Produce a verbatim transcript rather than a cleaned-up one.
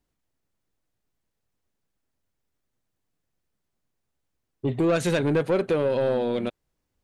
¿Y tú haces algún deporte o, o no?